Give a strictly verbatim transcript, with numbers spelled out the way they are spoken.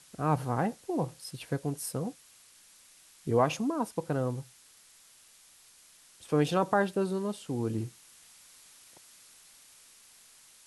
Ah, vai, pô, se tiver condição. Eu acho massa pra caramba. Principalmente na parte da Zona Sul ali.